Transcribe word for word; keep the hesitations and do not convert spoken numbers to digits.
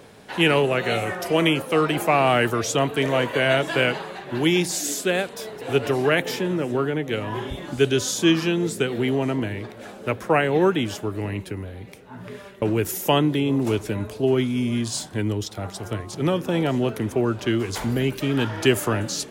you know, like a twenty thirty-five or something like that, that we set the direction that we're going to go, the decisions that we want to make, the priorities we're going to make, with funding, with employees, and those types of things. Another thing I'm looking forward to is making a difference